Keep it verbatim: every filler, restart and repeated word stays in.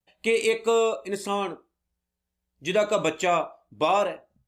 کہ ایک انسان جدا کا بچہ باہر ہے